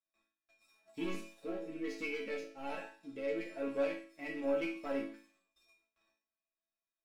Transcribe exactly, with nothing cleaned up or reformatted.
His co-investigators are David Albert and Maulik Parikh.